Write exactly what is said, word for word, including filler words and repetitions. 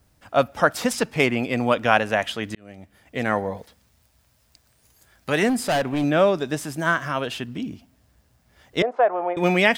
of participating in what God is actually doing in our world. But inside, we know that this is not how it should be. Inside, when we, when we actually